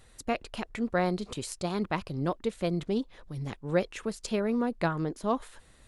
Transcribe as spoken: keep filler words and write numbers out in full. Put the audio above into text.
Expect Captain Brandon to stand back and not defend me when that wretch was tearing my garments off?